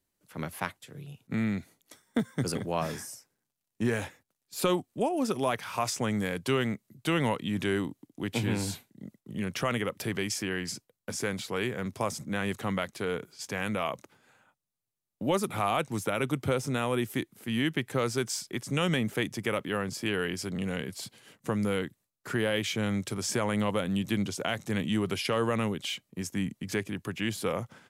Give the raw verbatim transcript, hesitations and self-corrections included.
from a factory. Mm. Because it was. Yeah. So what was it like hustling there, doing doing what you do, which mm-hmm. is, you know, trying to get up T V series essentially, and plus now you've come back to stand-up. Was it hard? Was that a good personality fit for you? Because it's it's no mean feat to get up your own series, and, you know, it's from the creation to the selling of it, and you didn't just act in it, you were the showrunner, which is the executive producer.